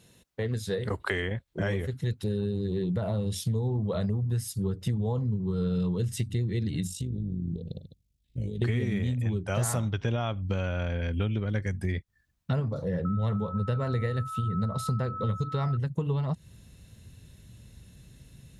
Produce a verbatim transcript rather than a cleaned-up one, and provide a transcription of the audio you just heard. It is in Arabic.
فاهم ازاي؟ اوكي. ايوه. وفكره آه، بقى سنو وانوبس وتي واحد وال سي كي وال اي سي وليبيان اوكي، ليج انت اصلا وبتاع. بتلعب آه، لول بقالك قد ايه؟ انا بقى يعني ما هو- ما ده بقى اللي جاي لك فيه، ان انا اصلا ده انا كنت بعمل ده كله وانا